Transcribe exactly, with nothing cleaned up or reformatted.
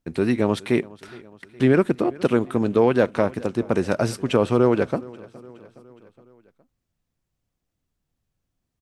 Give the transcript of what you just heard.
Entonces, digamos que, primero que todo, te recomiendo Boyacá. ¿Qué tal te parece? ¿Has escuchado sobre Boyacá?